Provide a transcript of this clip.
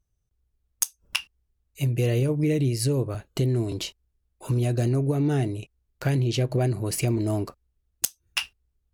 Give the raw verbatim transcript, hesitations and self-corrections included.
Embeera y'obwire ah'eizooba tinungi. Omuyaga n'ogw'amaani kandi nihaija kuba nihoosya munonga.